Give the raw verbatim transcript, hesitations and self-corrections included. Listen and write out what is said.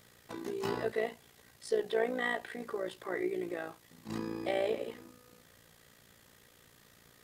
B. Okay. So during that pre-chorus part, you're gonna go A,